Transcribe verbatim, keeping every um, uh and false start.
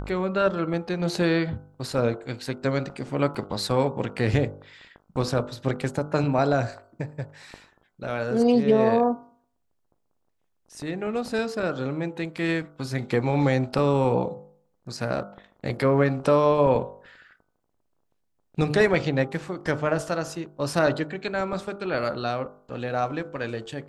¿Qué onda? Realmente no sé, o sea, exactamente qué fue lo que pasó, porque, o sea, pues, ¿por qué está tan mala? La verdad es Ni yo, que sí, no lo sé, o sea, realmente en qué, pues, en qué momento, o sea, en qué momento, nunca imaginé que fue, que fuera a estar así. O sea, yo creo que nada más fue tolera- la- tolerable por el hecho de